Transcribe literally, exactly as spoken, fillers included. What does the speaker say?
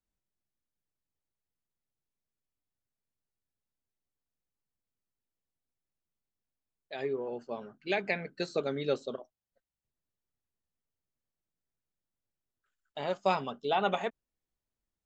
ايوه اه فاهمك. لا كانت قصه جميله الصراحه. اه فاهمك. لا انا بحب